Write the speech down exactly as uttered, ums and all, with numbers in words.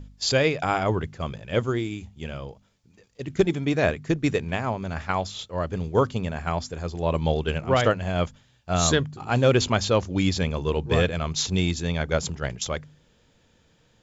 Say I were to come in every, you know, it couldn't even be that. It could be that now I'm in a house or I've been working in a house that has a lot of mold in it. I'm right. starting to have um, symptoms. I notice myself wheezing a little bit right. and I'm sneezing. I've got some drainage. So I